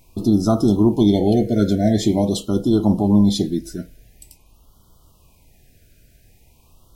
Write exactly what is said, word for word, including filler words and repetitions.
utilizzati dal gruppo di lavoro per ragionare sui vari aspetti che compongono il servizio.